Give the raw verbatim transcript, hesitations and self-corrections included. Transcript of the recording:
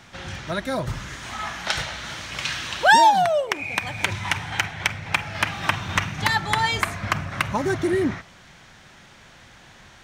Let it go. Woo! Yeah. Deflected. Good job, boys. How'd that get in?